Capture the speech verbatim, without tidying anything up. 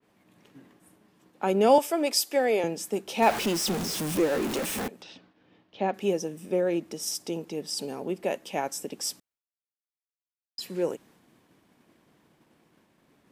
I know from experience that cat pee smells very different. Cat pee has a very distinctive smell. We've got cats that experience it's really